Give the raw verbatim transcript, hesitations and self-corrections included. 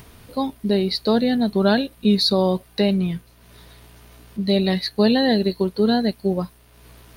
De Historia Natural y Zootecnia de la Escuela de Agricultura de Cuba.